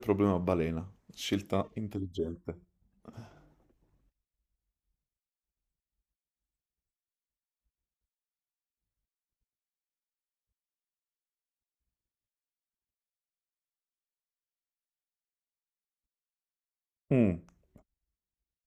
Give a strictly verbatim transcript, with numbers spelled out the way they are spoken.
Problema balena. Scelta intelligente. Mm.